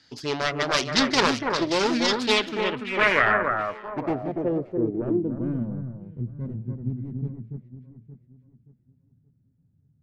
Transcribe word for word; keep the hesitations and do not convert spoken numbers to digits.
team right now. Like, you're going to blow your chances at a playoff because you chose to run the ball instead of just